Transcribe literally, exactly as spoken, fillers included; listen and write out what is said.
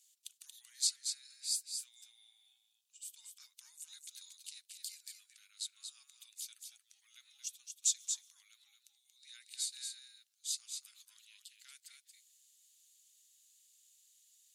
Προχωρήσαμε στο, στο απρόβλεπτο και επικίνδυνο πέρασμα από τον θερμό πόλεμο στον ψυχρό πόλεμο που διάρκησε σαράντα χρόνια και κάτι.